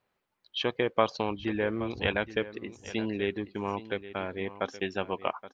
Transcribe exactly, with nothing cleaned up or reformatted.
Choquée par son dilemme, elle accepte et signe les documents préparés par ses avocats.